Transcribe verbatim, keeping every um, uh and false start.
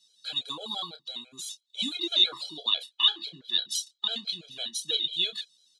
gonna go along with things. You can do that your whole life. I'm convinced. I'm convinced that you